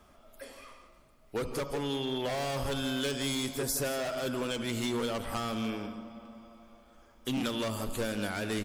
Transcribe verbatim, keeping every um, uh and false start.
واتقوا الله الذي تساءلون به والأرحام إن الله كان عليكم